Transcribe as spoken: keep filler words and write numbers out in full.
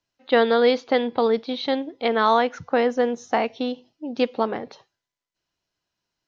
journalist and politician, and Alex Quaison-Sackey, diplomat.